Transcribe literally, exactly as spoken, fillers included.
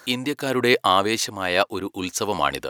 ഇന്ത്യക്കാരുടെ ആവേശമായ ഒരു ഉത്സവമാണിത്.